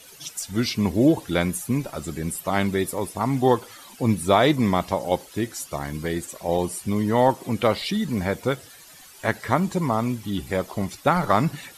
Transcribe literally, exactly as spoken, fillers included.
zwischen hochglänzend, also den Steinways aus Hamburg, und Seidenmatter-Optik, Steinways aus New York, unterschieden hätte, erkannte man die Herkunft daran,